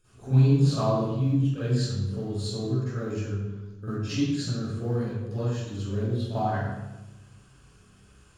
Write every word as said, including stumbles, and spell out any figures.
The queen saw a huge basin full of silver treasure. Her cheeks and her forehead flushed as red as fire.